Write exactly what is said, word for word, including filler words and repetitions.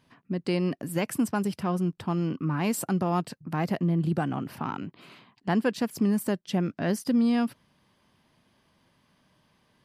mit den sechsundzwanzigtausend Tonnen Mais an Bord weiter in den Libanon fahren. Landwirtschaftsminister Cem Özdemir